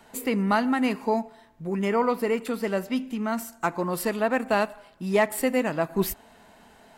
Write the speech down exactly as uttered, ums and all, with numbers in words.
Este mal manejo vulneró los derechos de las víctimas a conocer la verdad y acceder a la justicia.